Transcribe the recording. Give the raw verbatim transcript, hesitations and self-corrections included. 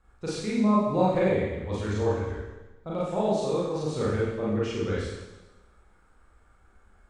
The scheme of blockade was resorted to, and a falsehood was asserted on which to base it.